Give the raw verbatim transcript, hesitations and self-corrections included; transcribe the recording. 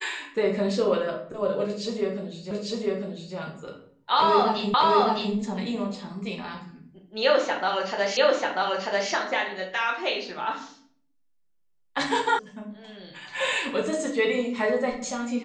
对，可能是我的，对我的我的直觉可能是这样，我的直觉可能是这样子，因为它哦，平，因为它平常的应用场景啊，可能你又想到了它的，你又想到了它的上下句的搭配是吧？嗯，我这次决定还是在相亲